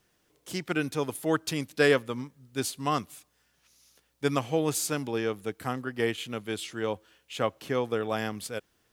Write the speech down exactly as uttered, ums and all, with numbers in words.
Keep it until the fourteenth day of the, this month. Then the whole assembly of the congregation of Israel shall kill their lambs at